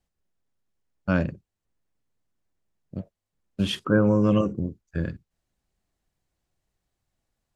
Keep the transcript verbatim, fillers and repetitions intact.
はい。あ、しっかり者だなと思って。